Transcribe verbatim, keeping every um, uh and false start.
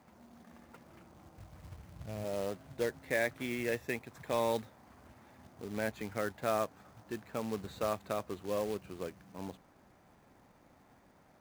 Uh, dark khaki, I think it's called, with matching hard top. Did come with the soft top as well, which was like almost